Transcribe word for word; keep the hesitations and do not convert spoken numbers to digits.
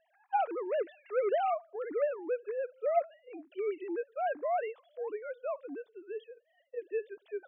In case you missed my body, holding herself in this position. If this is too